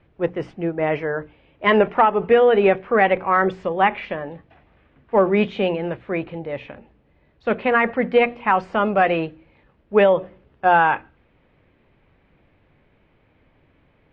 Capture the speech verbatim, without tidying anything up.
with this new measure, and the probability of paretic arm selection for reaching in the free condition. So can I predict how somebody will uh,